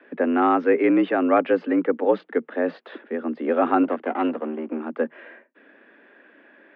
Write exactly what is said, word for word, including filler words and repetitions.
mit der Nase innig an Rogers linke Brust gepresst, während sie ihre Hand auf der anderen liegen hatte.